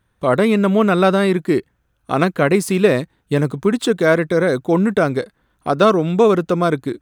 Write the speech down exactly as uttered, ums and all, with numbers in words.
படம் என்னமோ நல்லா தான் இருக்கு, ஆனா கடைசில எனக்கு பிடிச்ச கேரக்டர கொன்னுட்டாங்க, அதான் ரொம்ப வருத்தமா இருக்கு.